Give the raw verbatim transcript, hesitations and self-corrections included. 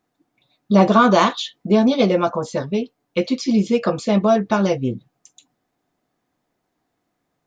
La grande arche, dernier élément conservé, est utilisée comme symbole par la ville.